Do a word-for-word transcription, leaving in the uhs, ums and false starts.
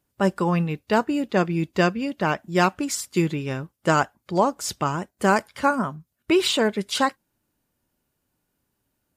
by going to w w w dot yappy studio dot blogspot dot com. Be sure to check